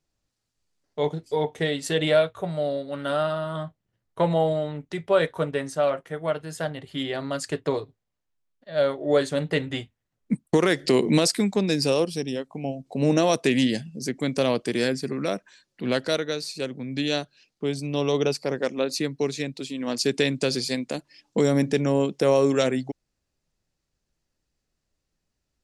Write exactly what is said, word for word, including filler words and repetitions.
O- ok, sería como una, como un tipo de condensador que guarde esa energía más que todo. Eh, o eso entendí. Correcto, más que un condensador sería como, como una batería. Haz de cuenta la batería del celular, tú la cargas, si algún día pues no logras cargarla al cien por ciento sino al setenta sesenta obviamente no te va a durar igual